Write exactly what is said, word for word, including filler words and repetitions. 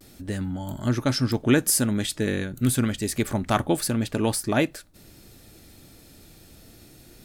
Dem, uh, am jucat și un joculeț, se numește, nu se numește Escape from Tarkov, se numește Lost Light.